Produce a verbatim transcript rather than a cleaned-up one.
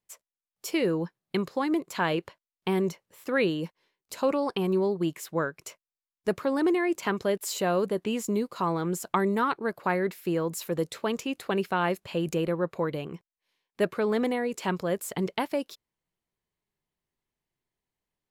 two. Employment type, and three. Total annual weeks worked. The preliminary templates show that these new columns are not required fields for the twenty twenty-five pay data reporting. The preliminary templates and F A Q